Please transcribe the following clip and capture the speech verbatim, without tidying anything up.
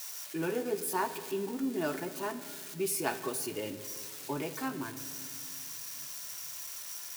Lore beltzak ingurune horretan bizi ahalko ziren, oreka eman.